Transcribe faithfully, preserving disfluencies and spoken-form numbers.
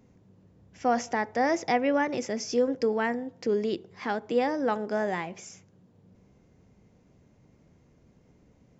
for starters everyone is assumed to want to lead healthier longer lives